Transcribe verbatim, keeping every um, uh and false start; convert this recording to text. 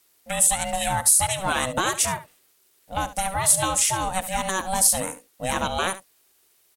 Producer in New York City, Ryan Boncher. Look, there is no show if you're not listening. We have a lot